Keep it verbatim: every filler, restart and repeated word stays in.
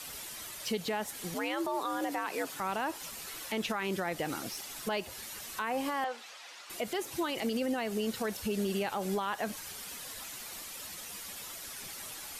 to just ramble on about your product and try and drive demos. Like I have, at this point, I mean, even though I lean towards paid media, a lot of